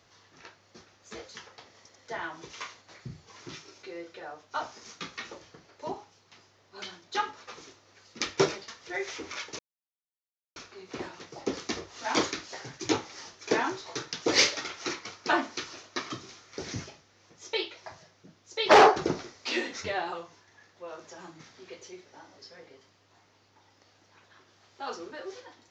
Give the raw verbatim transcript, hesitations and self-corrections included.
Sit. Down. Good girl. Up. Pull. Well done. Jump. Good. Through. Good girl. Round. Round. Bang. Speak. Speak. Good girl. Well done. You get two for that. That was very good. That was all of it, wasn't it?